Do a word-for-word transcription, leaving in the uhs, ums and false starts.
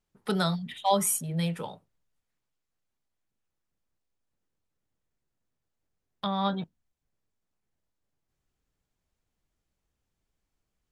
不能抄袭那种。哦，你